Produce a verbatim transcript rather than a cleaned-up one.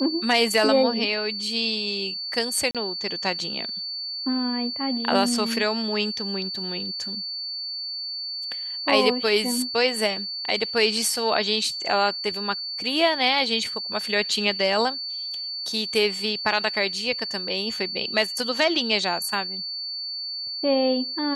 Mas E ela aí? morreu de câncer no útero, tadinha. Ai, Ela tadinha. sofreu muito, muito, muito. Aí Poxa. depois, pois é. Aí depois disso, a gente, ela teve uma cria, né? A gente ficou com uma filhotinha dela, que teve parada cardíaca também, foi bem, mas tudo velhinha já, sabe? Sei.